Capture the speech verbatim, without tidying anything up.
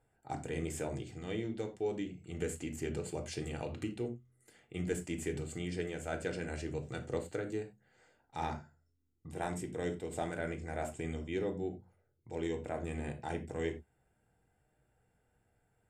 a priemyselných hnojív do pôdy, investície do zlepšenia odbytu, investície do zníženia záťaže na životné prostredie a v rámci projektov zameraných na rastlinnú výrobu boli oprávnené aj projekty